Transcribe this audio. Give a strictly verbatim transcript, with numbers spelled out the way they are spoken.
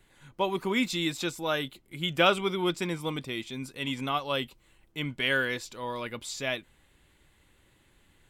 But with Koichi, it's just like he does with what's in his limitations, and he's not like embarrassed or like upset.